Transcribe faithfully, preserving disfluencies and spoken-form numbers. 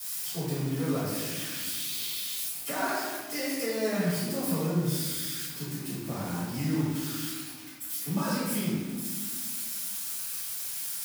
um pouquinho de verdade. Cara, é, é, você tá falando, puta que pariu. Mas enfim.